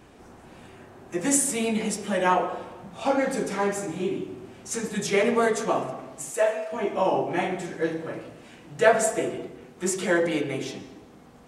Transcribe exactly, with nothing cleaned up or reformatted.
And this scene has played out hundreds of times in Haiti since the January twelfth, seven point oh magnitude earthquake devastated this Caribbean nation.